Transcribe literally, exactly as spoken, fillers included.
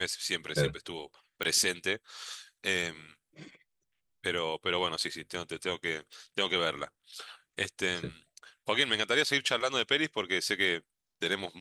Es, siempre, Claro. siempre estuvo presente. Em, pero, pero bueno, sí, sí, tengo, te- tengo que, tengo que verla. Este, Sí. Joaquín, me encantaría seguir charlando de pelis porque sé que tenemos